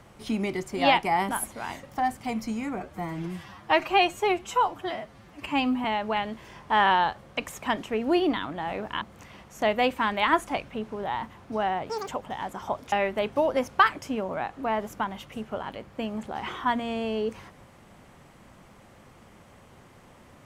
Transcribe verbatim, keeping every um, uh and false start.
humidity, yeah, I guess. That's right. First came to Europe then. Okay, so chocolate came here when uh, it's a country we now know. So they found the Aztec people there were chocolate as a hot. So they brought this back to Europe, where the Spanish people added things like honey,